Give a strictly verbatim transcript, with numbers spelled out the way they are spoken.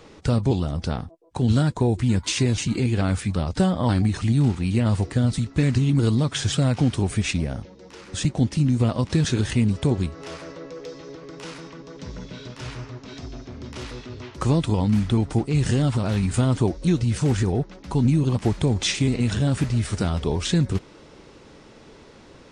Tavolata, con la copiazione era affidata ai migliori avvocati per dirimere la controversia. Si continua a tessere genitori. Quattro anni dopo era arrivato il divorzio, con il rapporto era diventato sempre